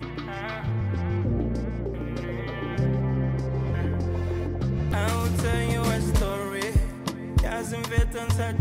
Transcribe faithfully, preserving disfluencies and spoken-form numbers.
I will tell you a story. Yazın ve dansa